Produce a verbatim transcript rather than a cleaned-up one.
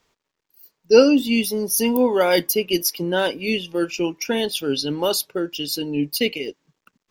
Those using single-ride tickets cannot use virtual transfers and must purchase a new ticket.